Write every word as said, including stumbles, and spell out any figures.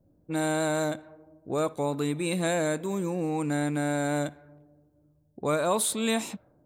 واقض بها ديوننا وأصلح